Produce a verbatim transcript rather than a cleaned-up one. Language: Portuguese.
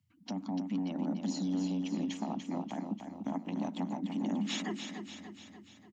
Trocar um pneu. Eu preciso urgentemente falar com meu pai. Eu aprendi a trocar um pneu.